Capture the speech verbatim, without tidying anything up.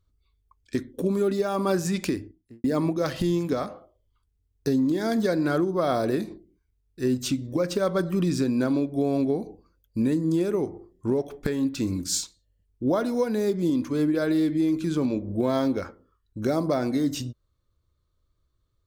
ekkuumiro ly'amazike erya Mugahinga, ennyanja Nalubaale, ekiggwa ky'abajulizi e Namugongo ne Nyero Rock Paintings. Waliwo n'ebintu ebirala eby'enkizo mu ggwanga gamba ng'eki